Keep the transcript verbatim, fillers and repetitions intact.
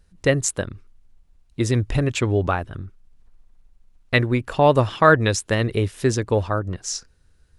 dents them, is impenetrable by them. And we call the hardness then a physical hardness.